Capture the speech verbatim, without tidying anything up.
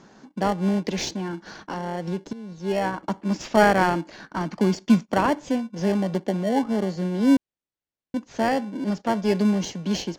да, внутрішня, е, в якій є атмосфера е, такої співпраці, взаємодопомоги, розуміння. Це насправді я думаю, що більшість